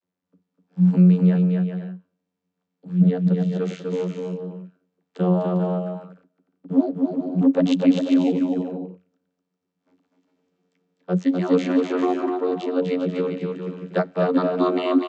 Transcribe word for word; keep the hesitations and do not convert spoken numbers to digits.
У меня, у меня-то все шло так, ну, ну почти все. Отсидел шесть уроков, получила две пятерки, так по анатомии.